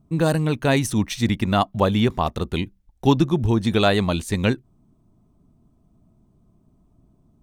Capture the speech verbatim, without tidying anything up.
അലങ്കാരങ്ങൾക്കായി സൂക്ഷിച്ചിരിക്കുന്ന വലിയ പാത്രത്തിൽ കൊതുകുഭോജികളായ മത്സ്യങ്ങൾ